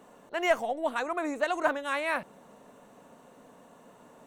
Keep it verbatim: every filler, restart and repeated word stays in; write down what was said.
แล้วเนี่ยของกูหายกูต้องไปพรีเซนต์แล้วกูทำยังไงอะ